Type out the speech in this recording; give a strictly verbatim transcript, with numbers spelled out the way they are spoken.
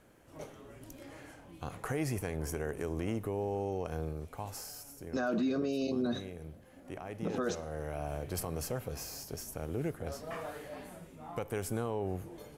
uh, crazy things that are illegal and cost. You know, now, do you mean and the ideas the first... are uh, just on the surface, just uh, ludicrous. But there's no